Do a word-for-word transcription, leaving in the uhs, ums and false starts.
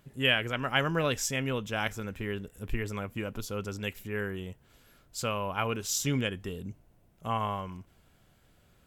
Yeah, because I, I remember like Samuel Jackson appeared appears in like a few episodes as Nick Fury, so I would assume that it did. Um,